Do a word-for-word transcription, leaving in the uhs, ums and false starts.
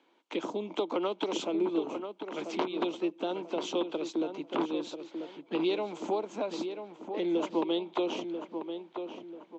que junto con otros saludos recibidos de tantas otras latitudes me dieron fuerzas en los momentos